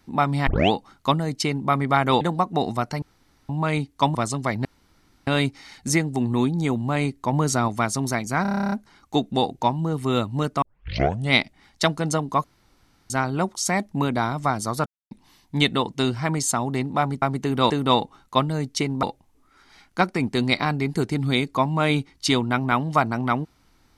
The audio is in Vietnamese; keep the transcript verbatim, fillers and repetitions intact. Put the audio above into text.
ba mươi hai độ, có nơi trên ba mươi ba độ. Đông Bắc Bộ và Thanh mây, có và dông vài nơi. Riêng vùng núi nhiều mây, có mưa rào và dông rải rác. Cục bộ có mưa vừa, mưa to, gió nhẹ. Trong cơn dông có ra lốc sét, mưa đá và gió giật. Nhiệt độ từ hai mươi sáu đến ba mươi, ba mươi tư độ, bốn độ, có nơi trên độ. Các tỉnh từ Nghệ An đến Thừa Thiên Huế có mây, chiều nắng nóng và nắng nóng